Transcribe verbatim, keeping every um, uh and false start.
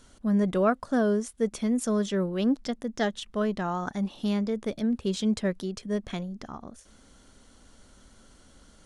When the door closed, the tin soldier winked at the Dutch boy doll and handed the imitation turkey to the penny dolls.